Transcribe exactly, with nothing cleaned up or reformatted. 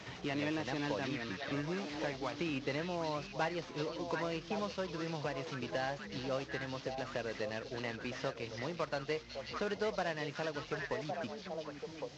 Y a nivel nacional también. Uh-huh, tal cual. Sí, tenemos varias, como dijimos hoy tuvimos varias invitadas y hoy tenemos el placer de tener una en piso que es muy importante, sobre todo para analizar la cuestión política.